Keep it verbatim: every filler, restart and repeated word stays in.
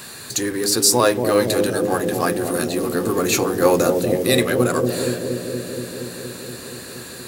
dubious. It's like going to a dinner party to find your friends. You look over everybody's shoulder and go, that, anyway, whatever.